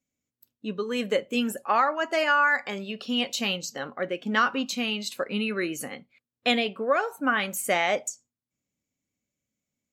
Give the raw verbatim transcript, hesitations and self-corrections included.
You believe that things are what they are and you can't change them, or they cannot be changed for any reason. And a growth mindset